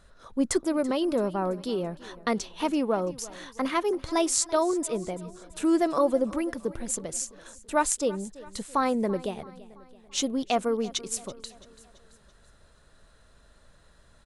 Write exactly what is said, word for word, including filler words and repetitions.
We took the remainder of our gear and heavy robes, and having placed stones in them, threw them over the brink of the precipice, thrusting to find them again, should we ever reach its foot.